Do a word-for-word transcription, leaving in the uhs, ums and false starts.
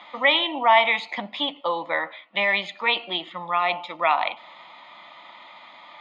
terrain riders compete over varies greatly from ride to ride.